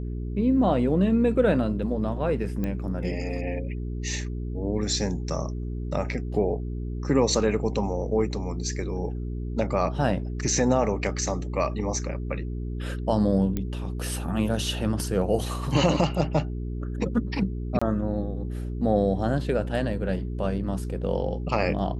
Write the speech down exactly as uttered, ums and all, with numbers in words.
今よねんめぐらいなんで、もう長いですね、かなり。えー、コールセンター。あ、結構苦労されることも多いと思うんですけど、なんか、はい。癖のあるお客さんとかいますか、やっぱり。あ、もう、たくさんいらっしゃいますよ。あの、もう話が絶えないぐらいいっぱいいますけど、はい。まあ、